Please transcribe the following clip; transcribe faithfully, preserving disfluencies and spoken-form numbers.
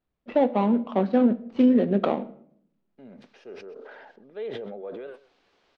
票房好像惊人的高。嗯，是是，为什么？我觉得。